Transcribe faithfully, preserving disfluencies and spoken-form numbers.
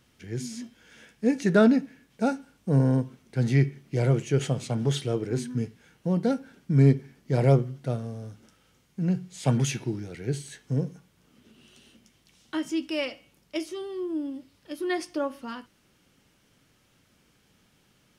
res. E chidane da tanji yarab cho sambu slab res me. O da me yarab da sambu shikuya res. Así que es un es una estrofa